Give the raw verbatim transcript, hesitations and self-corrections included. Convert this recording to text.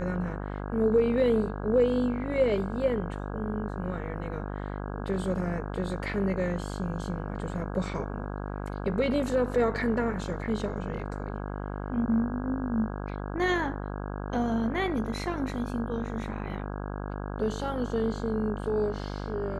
让他什么微月微月焰冲什么玩意儿，那个就是说他就是看那个星星嘛，就是他不好嘛，也不一定是要非要看大事，看小事也可以。嗯，那呃，那你的上升星座是啥呀？我的上升星座是